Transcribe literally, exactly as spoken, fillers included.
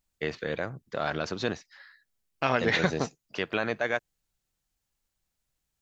Espera, te voy a dar las opciones. Ah, vale. Entonces, ¿qué planeta gas?